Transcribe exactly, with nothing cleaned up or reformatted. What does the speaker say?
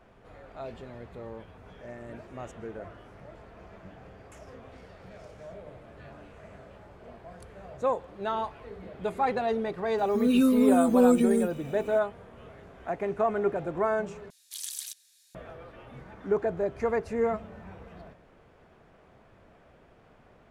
uh, generator and mask builder. So now, the fact that I didn't make raid allow me to see uh, what I'm doing a little bit better. I can come and look at the grunge, look at the curvature,